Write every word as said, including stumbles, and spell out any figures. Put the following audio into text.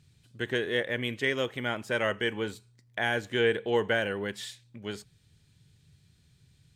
Because, I mean, J-Lo came out and said our bid was as good or better, which was